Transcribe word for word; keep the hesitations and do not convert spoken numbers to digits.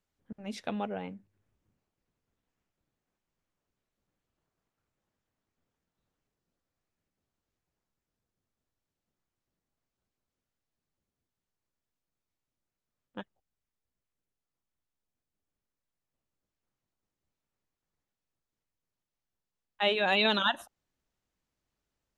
مش كم مرة يعني. ايوه ايوه انا عارفة.